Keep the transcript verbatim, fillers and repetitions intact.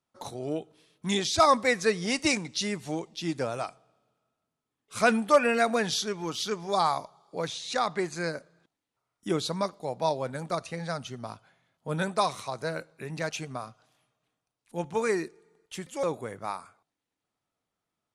苦，你上辈子一定积福积德了。很多人来问师父，师父啊，我下辈子有什么果报？我能到天上去吗？我能到好的人家去吗？我不会去做恶鬼吧？